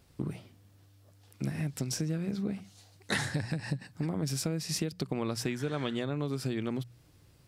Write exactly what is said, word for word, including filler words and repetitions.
Güey. Nah, entonces ya ves, güey. No mames, esa vez sí es cierto. Como a las seis de la mañana nos desayunamos